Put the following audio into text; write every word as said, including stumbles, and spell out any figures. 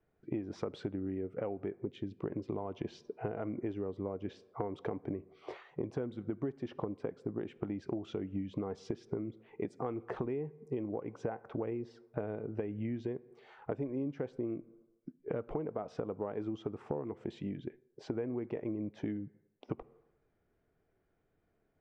is a subsidiary of Elbit, which is Britain's largest, um, Israel's largest arms company. In terms of the British context, the British police also use NICE systems. It's unclear in what exact ways uh, they use it. I think the interesting uh, point about Cellebrite is also the Foreign Office use it. So then we're getting into the